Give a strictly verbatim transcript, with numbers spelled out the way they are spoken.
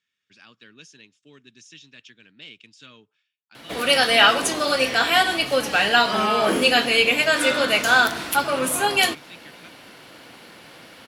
out there listening for the decision that you're going to make. And so 우리가 내일 아구찜 먹으니까 하얀 옷 입고 오지 말라고 언니가 그 얘기를 해가지고 내가 아 그럼 수성이